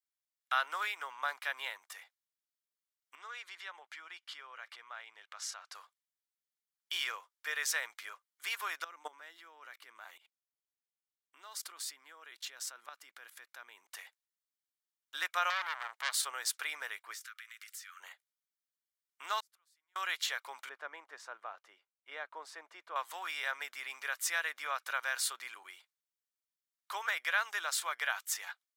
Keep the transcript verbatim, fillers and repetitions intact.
A noi non manca niente. Noi viviamo più ricchi ora che mai nel passato. Io, per esempio, vivo e dormo meglio ora che mai. Nostro Signore ci ha salvati perfettamente. Le parole non possono esprimere questa benedizione. Nostro Signore ci ha completamente salvati e ha consentito a voi e a me di ringraziare Dio attraverso di Lui. Com'è grande la sua grazia!